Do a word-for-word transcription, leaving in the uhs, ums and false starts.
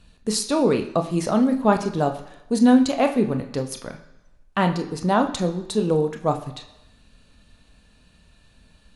The story of his unrequited love was known to everyone at Dillsborough, and it was now told to Lord Rufford.